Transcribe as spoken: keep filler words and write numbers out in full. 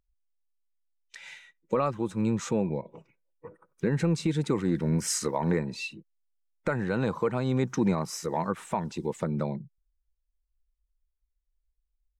柏拉图曾经说过，人生其实就是一种死亡练习，但是人类何尝因为注定要死亡而放弃过奋斗呢？